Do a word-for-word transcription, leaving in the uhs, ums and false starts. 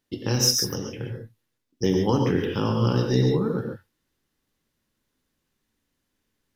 the escalator. They wondered how high they were.